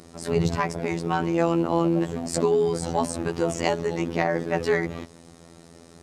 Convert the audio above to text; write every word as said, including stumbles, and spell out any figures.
Swedish taxpayers' money on, on schools, hospitals, elderly care, better